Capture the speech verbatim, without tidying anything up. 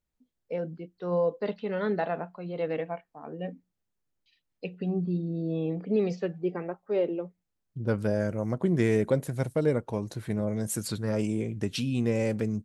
e ho detto perché non andare a raccogliere vere farfalle e quindi, quindi mi sto dedicando a quello. Davvero? Ma quindi quante farfalle hai raccolto finora? Nel senso ne hai decine,